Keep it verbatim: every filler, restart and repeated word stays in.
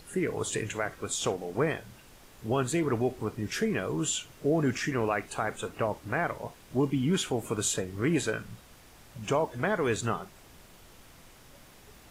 fields to interact with solar wind. Ones able to work with neutrinos, or neutrino-like types of dark matter, will be useful for the same reason. Dark matter is not